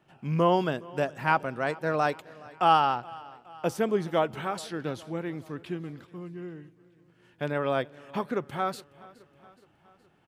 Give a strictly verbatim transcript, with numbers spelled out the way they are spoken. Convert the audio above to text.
moment that happened, right? They're like, uh, Assemblies of God pastor does wedding for Kim and Kanye. And they were like, how could a pastor?